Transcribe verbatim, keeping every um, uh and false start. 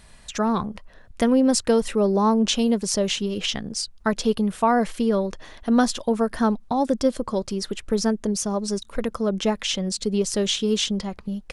strong, then we must go through a long chain of associations, are taken far afield, and must overcome all the difficulties which present themselves as critical objections to the association technique.